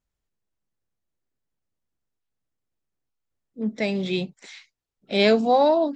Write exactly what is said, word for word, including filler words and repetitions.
Entendi. Eu vou.